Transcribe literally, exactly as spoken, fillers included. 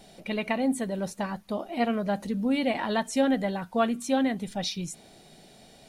che le carenze dello Stato erano da attribuire all'azione della coalizione antifascista.